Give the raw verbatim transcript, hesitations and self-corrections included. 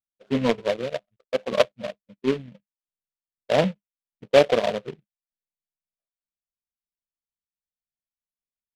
مدينة صغيرة أنت بتاكل قطمة قطمتين فاهم، بتاكل عربية.